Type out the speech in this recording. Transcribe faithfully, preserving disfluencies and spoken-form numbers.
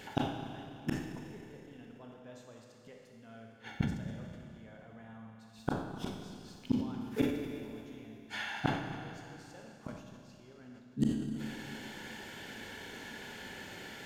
And one of the best ways to get to know Mister Aoki around one technology, and there's seven questions here, and